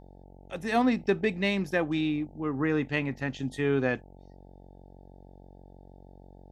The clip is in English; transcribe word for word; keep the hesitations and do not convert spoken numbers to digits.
the only the big names that we were really paying attention to that